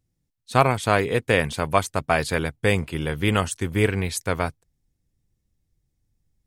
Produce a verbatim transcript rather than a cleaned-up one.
Sara sai eteensä vastapäiselle penkille vinosti virnistävät,